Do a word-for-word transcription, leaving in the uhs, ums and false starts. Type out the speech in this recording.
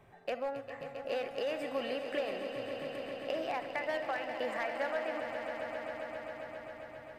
এবং এর এজগুলি প্লেন। এই এক টাকার কয়েনটি হায়দ্রাবাদে